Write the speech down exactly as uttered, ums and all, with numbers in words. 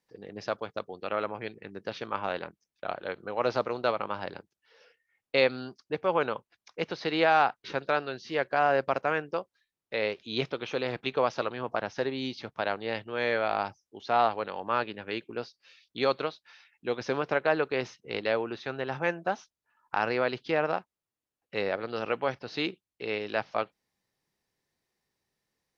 en, en esa puesta a punto. Ahora hablamos bien en detalle más adelante. La, la, me guardo esa pregunta para más adelante. Eh, después, bueno, esto sería ya entrando en sí a cada departamento, eh, y esto que yo les explico va a ser lo mismo para servicios, para unidades nuevas, usadas, bueno, o máquinas, vehículos y otros. Lo que se muestra acá es lo que es eh, la evolución de las ventas, arriba a la izquierda, eh, hablando de repuestos, ¿sí? Eh, la factura